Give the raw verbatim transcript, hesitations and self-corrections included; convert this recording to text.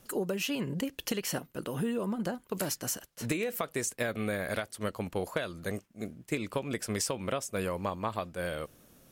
aubergine-dipp till exempel då, hur gör man det på bästa sätt? Det är faktiskt en rätt som jag kom på själv. Den tillkom liksom i somras när jag och mamma hade